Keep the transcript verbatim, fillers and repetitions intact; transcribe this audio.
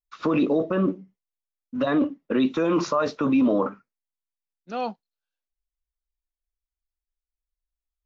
fully open, then return size to be more. No.